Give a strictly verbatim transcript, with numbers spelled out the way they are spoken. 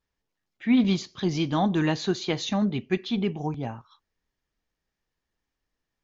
Puis vice-président de l'Association des petits débrouillards.